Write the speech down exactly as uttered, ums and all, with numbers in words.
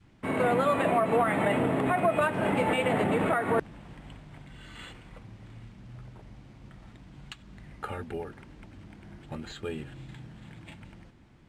They're a little bit more boring, but cardboard boxes get made into new cardboard. Cardboard on the sleeve.